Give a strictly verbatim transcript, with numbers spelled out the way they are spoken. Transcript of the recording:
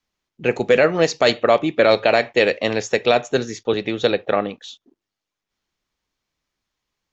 Recuperar un espai propi per al caràcter en els teclats dels dispositius electrònics.